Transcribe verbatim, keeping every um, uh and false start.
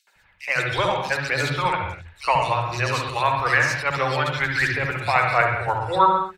as well as Minnesota. Call Los Angeles Law Firm at seven oh one, two three seven, five five four four